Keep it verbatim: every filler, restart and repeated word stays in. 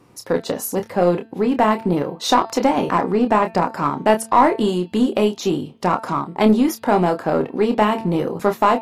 Purchase with code REBAGNEW. Shop today at rebag dot com. That's R E B A G dot com. And use promo code REBAGNEW for five